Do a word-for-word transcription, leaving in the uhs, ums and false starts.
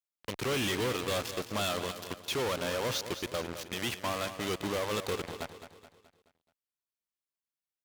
Kontrolli kord aastas maja konstruktsioone ja vastupidavust nii vihmale kui ka tugevale tormile.